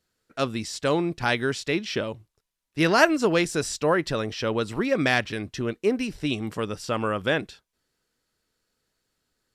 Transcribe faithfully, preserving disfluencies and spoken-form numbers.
of the Stone Tiger stage show. The Aladdin's Oasis storytelling show was reimagined to an indie theme for the summer event.